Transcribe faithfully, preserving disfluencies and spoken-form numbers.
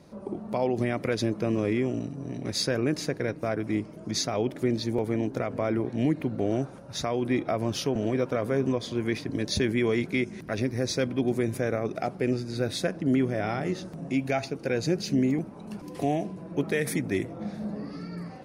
O Paulo vem apresentando aí um, um excelente secretário de, de saúde que vem desenvolvendo um trabalho muito bom. A saúde avançou muito através dos nossos investimentos. Você viu aí que a gente recebe do governo federal apenas dezessete mil reais e gasta trezentos mil com o T F D.